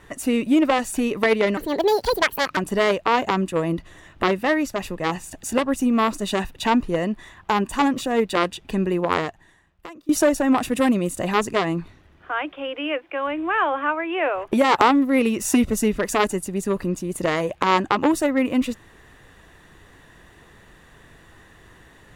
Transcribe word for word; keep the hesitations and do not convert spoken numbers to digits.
To University Radio Nottingham with me, Katie Baxter, and today I am joined by a very special guest, Celebrity MasterChef champion and talent show judge Kimberly Wyatt. Thank you so, so much for joining me today. How's it going? Hi, Katie. It's going well. How are you? Yeah, I'm really super, super excited to be talking to you today, and I'm also really interested